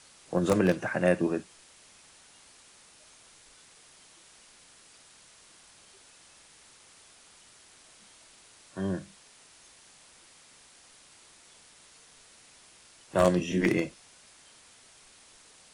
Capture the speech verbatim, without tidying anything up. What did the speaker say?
ونظام الامتحانات وكده. امم اه، مش جي بي ايه.